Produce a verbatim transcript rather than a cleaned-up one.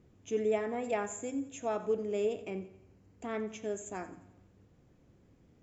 Juliana Yasin Chua Boon Lay and Tan Che Sang